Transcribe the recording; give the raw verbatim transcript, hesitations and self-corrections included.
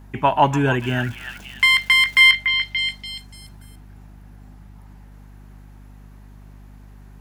I'll, I'll do that again.